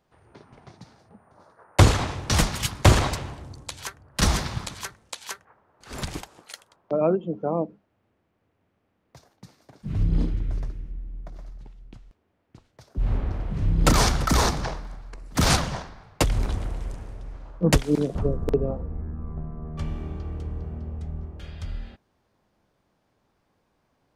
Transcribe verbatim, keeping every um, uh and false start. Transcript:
Kardeşim tamam.